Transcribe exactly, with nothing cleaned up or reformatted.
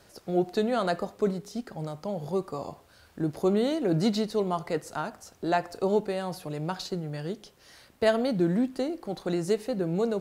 ont obtenu un accord politique en un temps record. Le premier, le Digital Markets Act, l'acte européen sur les marchés numériques, permet de lutter contre les effets de monopole